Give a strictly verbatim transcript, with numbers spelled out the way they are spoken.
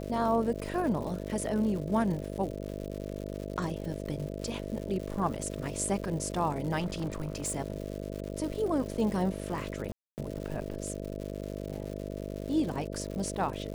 Now, the Colonel has only one fault. I have been definitely promised my second star in nineteen twenty-seven, so he won't think I'm flattering with a purpose. He likes moustaches.